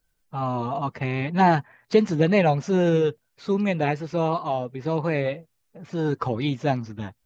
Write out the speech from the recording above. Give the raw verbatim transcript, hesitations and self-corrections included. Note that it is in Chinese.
哦，OK，那兼职的内容是书面的，还是说哦，比如说会是口译这样子的？